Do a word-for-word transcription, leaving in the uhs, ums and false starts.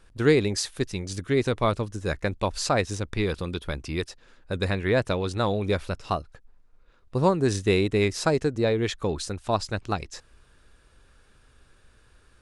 The railings, fittings, the greater part of the deck and top sizes appeared on the twentieth, and the Henrietta was now only a flat hulk. But on this day they sighted the Irish coast and Fastnet Light.